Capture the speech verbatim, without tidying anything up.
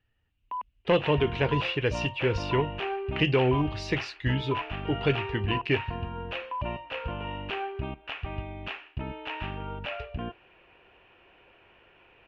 Tentant de clarifier la situation, Ridenhour s'excuse auprès du public.